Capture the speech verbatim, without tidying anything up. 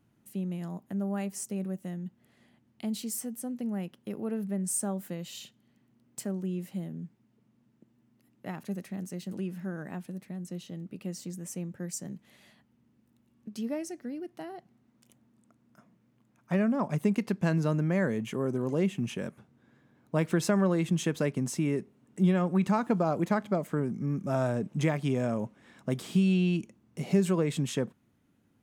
female, and the wife stayed with him. And she said something like, it would have been selfish to leave him after the transition, leave her after the transition, because she's the same person. Do you guys agree with that? I don't know. I think it depends on the marriage or the relationship. Like for some relationships, I can see it. You know, we talk about, we talked about for uh, Jackie O, like he, his relationship